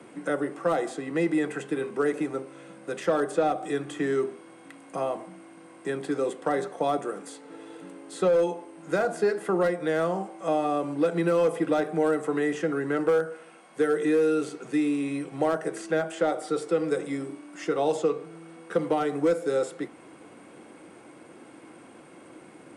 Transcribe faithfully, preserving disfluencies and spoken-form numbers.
every price. So you may be interested in breaking the, the charts up into um, into those price quadrants. So that's it for right now. Um, let me know if you'd like more information. Remember, there is the market snapshot system that you should also combine with this.